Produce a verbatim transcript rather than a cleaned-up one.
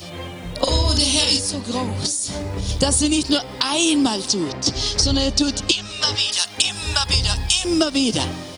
Oh, der Herr ist so groß, dass er nicht nur einmal tut, sondern er tut immer wieder, immer wieder, immer wieder.